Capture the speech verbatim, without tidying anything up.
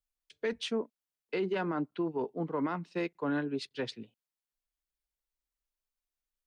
Despecho, ella mantuvo un romance con Elvis Presley.